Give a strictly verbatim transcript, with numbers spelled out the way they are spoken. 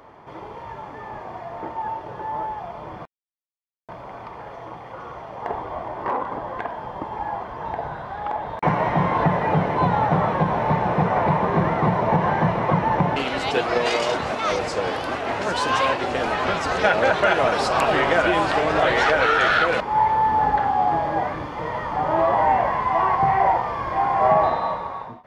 Since I became the principal, you got it. Going on, you got to take credit.